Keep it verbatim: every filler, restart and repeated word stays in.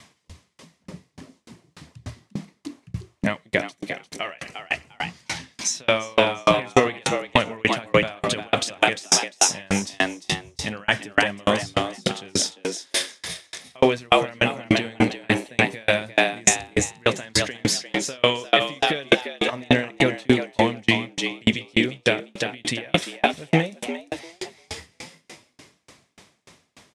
No, we got it. We got it. All right. All right. All right. So here's where we get to the point where we talk about WebSockets and, and, and interactive demos, which is always a requirement when I'm doing, I think, uh, these, these real-time streams. So if you could, on the internet, go to O M G B B Q dot W T F with me.